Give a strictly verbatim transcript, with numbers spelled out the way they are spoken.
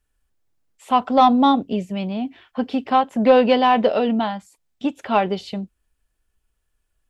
Saklanmam izmeni, hakikat gölgelerde ölmez. Git kardeşim.